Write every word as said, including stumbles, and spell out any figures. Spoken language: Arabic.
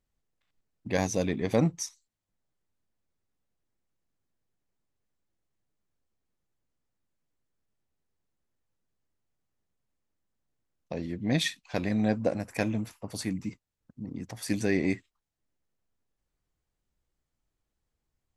جاهزة للإيفنت؟ طيب ماشي، خلينا نبدأ نتكلم في التفاصيل دي. يعني تفاصيل زي إيه؟